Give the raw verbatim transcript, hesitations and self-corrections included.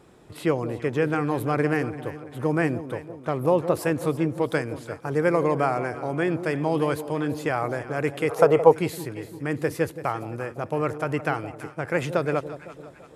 che generano smarrimento, sgomento, talvolta senso di impotenza. A livello globale aumenta in modo esponenziale la ricchezza di pochissimi, mentre si espande la povertà di tanti. La crescita della